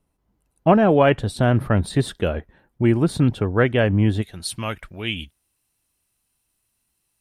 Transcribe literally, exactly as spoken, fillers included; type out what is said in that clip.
On our way to San Francisco, we listened to reggae music and smoked weed.